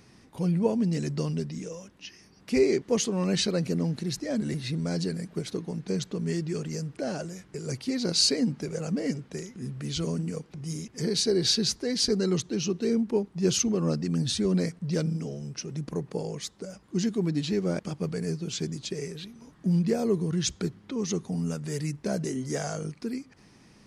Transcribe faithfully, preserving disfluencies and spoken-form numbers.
con gli uomini e le donne di oggi, che possono non essere anche non cristiani. Lei si immagina in questo contesto medio orientale. La Chiesa sente veramente il bisogno di essere se stessa e nello stesso tempo di assumere una dimensione di annuncio, di proposta. Così come diceva Papa Benedetto sedicesimo, un dialogo rispettoso con la verità degli altri